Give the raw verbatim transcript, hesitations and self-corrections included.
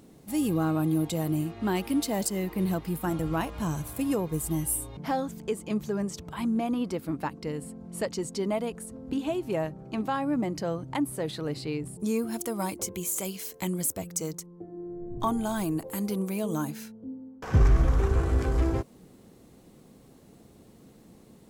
Wherever you are on your journey, My Concerto can help you find the right path for your business. Health is influenced by many different factors, such as genetics, behavior, environmental, and social issues. You have the right to be safe and respected, online and in real life.